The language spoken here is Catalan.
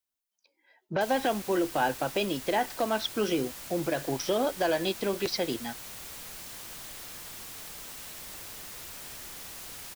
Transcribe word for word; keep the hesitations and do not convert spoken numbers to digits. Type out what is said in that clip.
Va desenvolupar el paper nitrat com a explosiu, un precursor de la nitroglicerina.